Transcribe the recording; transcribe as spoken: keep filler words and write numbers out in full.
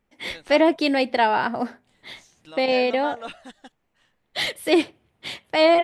pero Pensando, aquí no hay trabajo. lo que es lo Pero malo. sí, pero